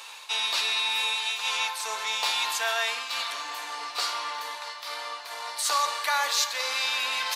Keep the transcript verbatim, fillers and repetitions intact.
Co více lejdu, co každý